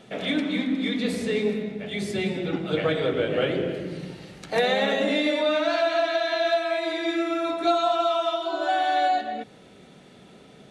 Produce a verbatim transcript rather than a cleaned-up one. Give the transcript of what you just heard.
You, you, you just sing, you sing the, the regular bit, ready? Anywhere you go, let